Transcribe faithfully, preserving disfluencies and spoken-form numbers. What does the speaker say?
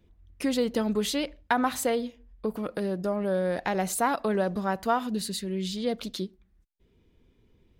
que j'ai été embauchée à Marseille, au, euh, dans le, à l'A S A, au laboratoire de sociologie appliquée.